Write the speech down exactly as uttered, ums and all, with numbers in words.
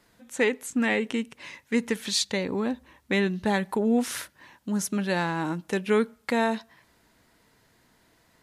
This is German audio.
Die Sitzneigung wieder verstellen, weil bergauf muss man äh, den Rücken